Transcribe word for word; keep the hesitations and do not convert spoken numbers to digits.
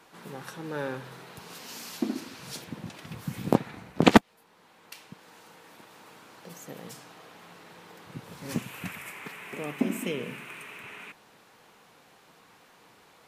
มาเข้ามาตัวที่สี่